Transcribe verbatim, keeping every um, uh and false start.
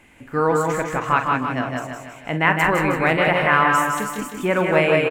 girls' trip to Hocking Hills. And that's where we rented a house just to get away